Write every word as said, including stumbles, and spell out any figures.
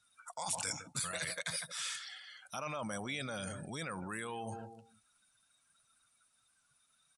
often. Right. I don't know, man. We in a we in a real